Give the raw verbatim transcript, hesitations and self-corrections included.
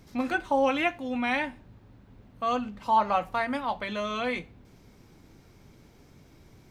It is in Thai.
มึงก็โทรเรียกกูไหมเออถอดหลอดไฟแม่งออกไปเลย